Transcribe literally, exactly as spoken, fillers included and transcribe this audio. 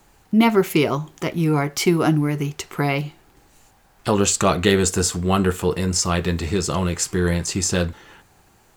Never feel that you are too unworthy to pray. Elder Scott gave us this wonderful insight into his own experience. He said,